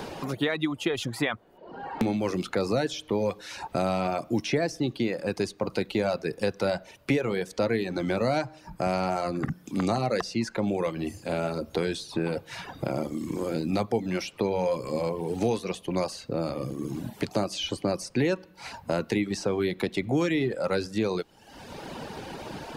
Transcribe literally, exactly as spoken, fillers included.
Закиади учащихся. Мы можем сказать, что э, участники этой спартакиады – это первые, вторые номера э, на российском уровне. Э, то есть, э, э, напомню, что э, возраст у нас э, пятнадцать-шестнадцать лет, э, три весовые категории, разделы.